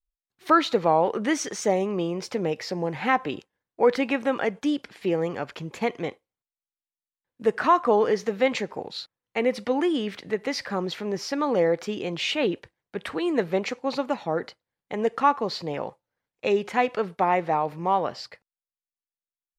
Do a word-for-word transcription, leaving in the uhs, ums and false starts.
First of all, this saying means to make someone happy, or to give them a deep feeling of contentment. The cockle is the ventricles, and it's believed that this comes from the similarity in shape between the ventricles of the heart and the cockle snail, a type of bivalve mollusk.